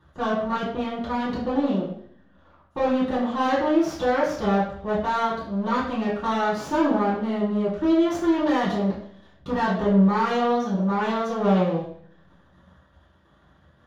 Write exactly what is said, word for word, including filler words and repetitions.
folk might be inclined to believe, for you can hardly stir a step without knocking across someone whom you previously imagined to have been miles and miles away.